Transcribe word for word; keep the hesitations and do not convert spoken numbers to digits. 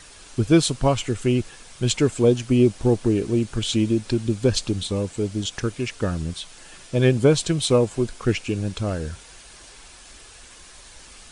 With this apostrophe, Mister Fledgeby appropriately proceeded to divest himself of his Turkish garments, and invest himself with Christian attire.